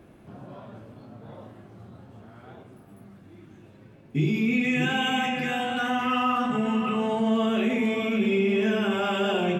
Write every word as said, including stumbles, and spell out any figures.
إياك نعبد وإياك